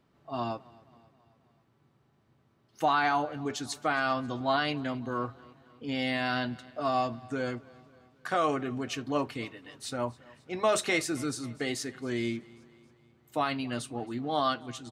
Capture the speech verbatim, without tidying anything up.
uh, file in which it's found, the line number, and uh, the code in which it located it. So in most cases, this is basically finding us what we want, which is